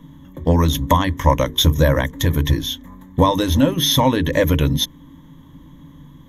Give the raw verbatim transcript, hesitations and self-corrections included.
or as byproducts of their activities. While there's no solid evidence